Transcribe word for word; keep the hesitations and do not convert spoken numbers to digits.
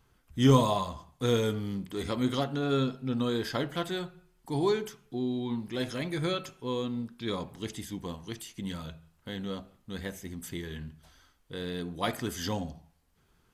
Ja, ähm, ich habe mir gerade eine ne neue Schallplatte geholt und gleich reingehört und ja, richtig super, richtig genial. Kann ich nur, nur herzlich empfehlen. Äh, Wyclef Jean.